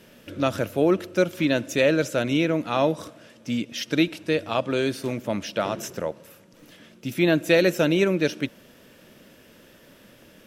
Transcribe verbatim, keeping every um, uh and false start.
Nach erfolgter finanzieller Sanierung auch die strikte Ablösung vom Staatstropf. Die finanzielle Sanierung der Spitäler